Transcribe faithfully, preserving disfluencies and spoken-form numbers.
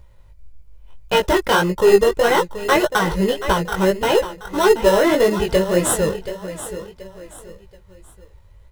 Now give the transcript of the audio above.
এটা কাম কৰিব পৰা আৰু আধুনিক পাকঘৰ পাই মই বৰ আনন্দিত হৈছো।